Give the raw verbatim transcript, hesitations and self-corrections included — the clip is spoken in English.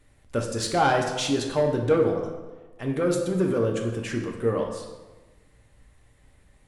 Thus disguised, she is called the Dodel, and goes through the village with a troop of girls.